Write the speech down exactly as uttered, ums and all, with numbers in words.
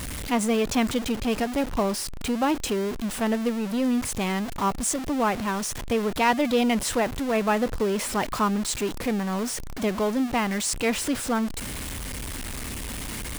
as they attempted to take up their posts two by two in front of the reviewing stand opposite the White House. They were gathered in and swept away by the police like common street criminals, their golden banners scarcely flung to